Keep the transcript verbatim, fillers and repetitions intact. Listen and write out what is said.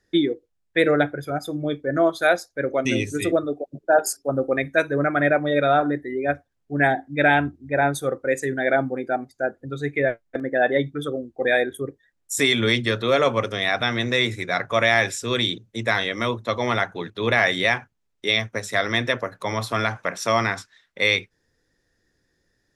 pero las personas son muy penosas, pero cuando Sí, incluso sí. cuando conectas, cuando conectas de una manera muy agradable, te llega una gran, gran sorpresa y una gran bonita amistad. Entonces queda- me quedaría incluso con Corea del Sur. Sí, Luis, yo tuve la oportunidad también de visitar Corea del Sur y, y también me gustó como la cultura de allá y en especialmente pues cómo son las personas. Eh,